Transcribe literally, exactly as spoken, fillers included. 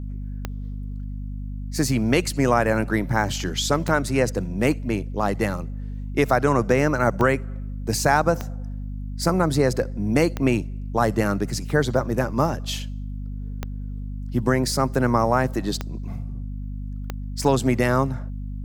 It says he makes me lie down in green pastures. Sometimes he has to make me lie down. If I don't obey him and I break the Sabbath, sometimes he has to make me lie down because he cares about me that much. He brings something in my life that just slows me down.